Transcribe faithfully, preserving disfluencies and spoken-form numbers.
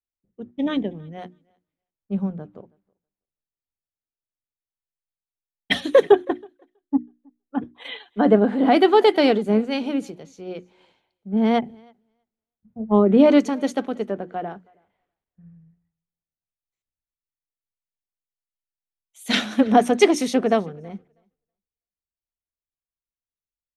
売ってないんだろうね。日本だと。まま、でもフライドポテトより全然ヘルシーだし、ね。もうリアルちゃんとしたポテトだから。うん。そう、ま、そっちが主食だもんね。